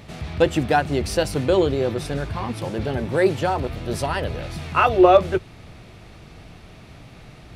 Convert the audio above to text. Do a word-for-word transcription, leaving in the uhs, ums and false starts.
but you've got the accessibility of a center console. They've done a great job with the design of this. I love the